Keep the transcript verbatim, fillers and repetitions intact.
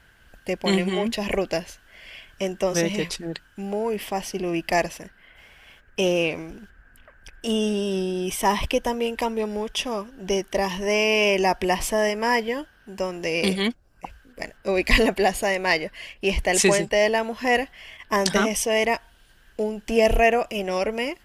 te ponen Ujú. muchas rutas, Ve entonces qué es chévere. muy fácil ubicarse. Em, y sabes que también cambió mucho detrás de la Plaza de Mayo, donde, Ujú. bueno, ubican la Plaza de Mayo y está el Sí, sí. Puente de la Mujer. Antes Ajá. eso era un tierrero enorme